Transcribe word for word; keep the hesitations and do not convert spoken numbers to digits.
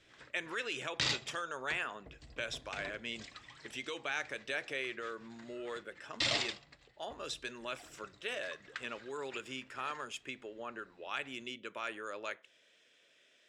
and really helped to turn around Best Buy. I mean, if you go back a decade or more, the company had almost been left for dead. In a world of e-commerce, people wondered, why do you need to buy your elect?